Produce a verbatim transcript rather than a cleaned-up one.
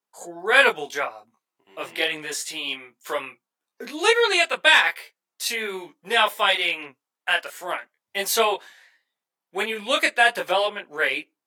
incredible job mm-hmm. of getting this team from literally at the back to now fighting at the front. And so when you look at that development rate,